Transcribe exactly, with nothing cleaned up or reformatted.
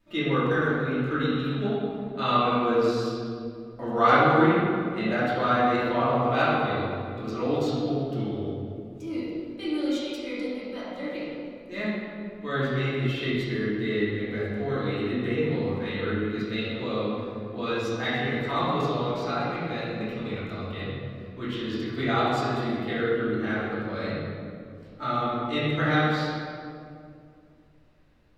They were apparently pretty equal. Um, it was a rivalry, and that's why they fought on the battlefield. It was an old school duel. Dude, Big Willie Shakespeare did Macbeth dirty. Yeah, whereas maybe Shakespeare did Macbeth poorly, he did Banquo a favor, because Banquo was actually an accomplice alongside Macbeth in the killing of Duncan, which is the complete opposite to the character we have in the play. Um, and perhaps